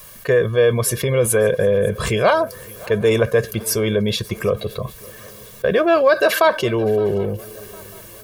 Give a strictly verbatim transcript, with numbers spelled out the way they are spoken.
ומוסיפים לזה בחירה, כדי לתת פיצוי למי שתקלוט אותו. ואני אומר, what the fuck, כאילו...